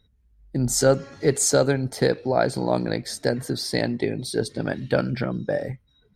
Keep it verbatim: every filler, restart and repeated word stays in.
Its southern tip lies along an extensive sand dune system at Dundrum Bay.